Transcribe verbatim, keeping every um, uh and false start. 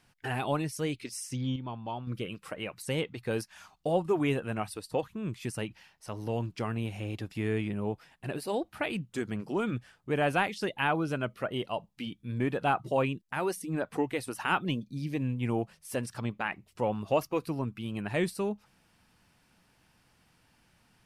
And I honestly could see my mum getting pretty upset because of the way that the nurse was talking. She's like, it's a long journey ahead of you, you know, and it was all pretty doom and gloom. Whereas actually I was in a pretty upbeat mood at that point. I was seeing that progress was happening, even, you know, since coming back from hospital and being in the house. So